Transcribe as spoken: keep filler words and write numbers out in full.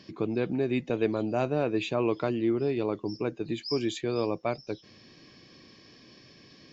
i condemne dita demandada a deixar el local lliure i a la completa disposició de la part acusada.